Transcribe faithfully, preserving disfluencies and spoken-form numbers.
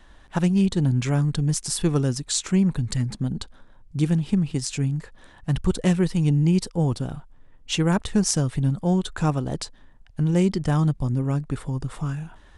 Having eaten and drunk to Mister Swiveller's extreme contentment, given him his drink, and put everything in neat order, she wrapped herself in an old coverlet and laid down upon the rug before the fire.